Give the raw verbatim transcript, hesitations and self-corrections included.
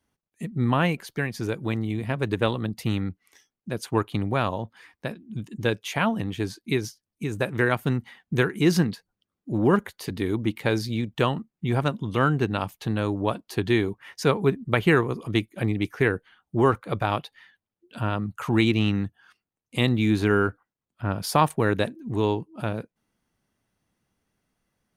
it, my experience is that when you have a development team that's working well, that the challenge is is is that very often there isn't work to do because you don't you haven't learned enough to know what to do. So with, by here, I'll be, I need to be clear. Work about um, creating end user uh, software that will uh,